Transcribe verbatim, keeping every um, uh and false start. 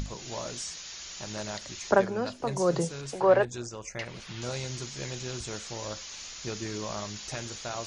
Прогноз погоды. Город.